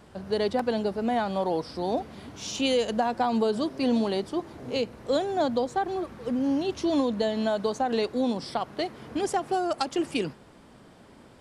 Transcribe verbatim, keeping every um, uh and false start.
Trece pe lângă femeia în roșu și dacă am văzut filmulețul, e, în dosar, nu, niciunul din dosarele unu șapte nu se află acel film.